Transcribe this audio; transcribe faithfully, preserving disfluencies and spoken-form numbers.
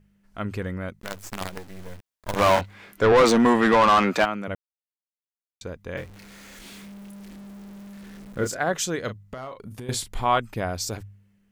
I'm kidding, that that's not it either. Although, there was a movie going on in town that I watched that day. It was actually about this podcast. I've